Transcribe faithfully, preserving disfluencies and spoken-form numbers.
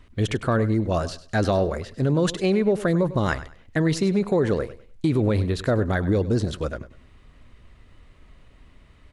Mister Carnegie was, as always, in a most amiable frame of mind and received me cordially, even when he discovered my real business with him.